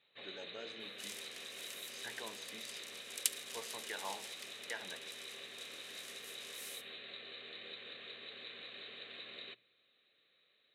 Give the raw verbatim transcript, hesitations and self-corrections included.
de la base nautique cinquante-six trois cent quarante Carnac.